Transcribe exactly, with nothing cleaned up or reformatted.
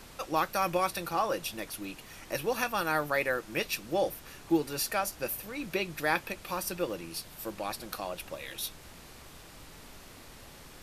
Locked On Boston College next week, as we'll have on our writer Mitch Wolf, who will discuss the three big draft pick possibilities for Boston College players.